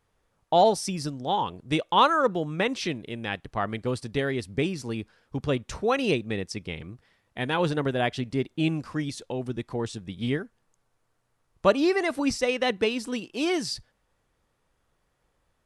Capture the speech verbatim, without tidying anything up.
all season long. The honorable mention in that department goes to Darius Bazley, who played twenty-eight minutes a game, and that was a number that actually did increase over the course of the year. But even if we say that Bazley is